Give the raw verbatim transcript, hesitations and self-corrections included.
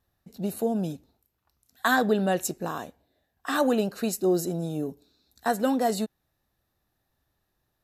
before me, I will multiply. I will increase those in you. As long as you